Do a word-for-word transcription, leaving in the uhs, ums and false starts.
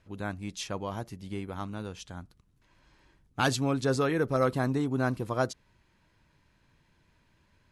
بودند، هیچ شباهت دیگه‌ای به هم نداشتند. مجموع الجزایر پراکنده‌ای بودند که فقط